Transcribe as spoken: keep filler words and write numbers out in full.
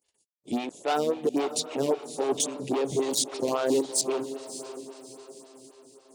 He found it helpful to give his clients hints